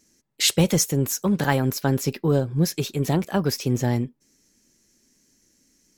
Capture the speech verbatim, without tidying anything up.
Spätestens um dreiundzwanzig Uhr muss ich in Sankt Augustin sein.